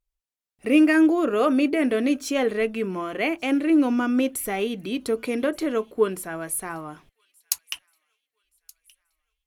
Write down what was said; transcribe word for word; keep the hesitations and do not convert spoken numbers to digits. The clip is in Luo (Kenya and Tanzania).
Ring anguro midendo ni chielre gi more en ring'o mamit saidi to kendo tero kuon sawasawa.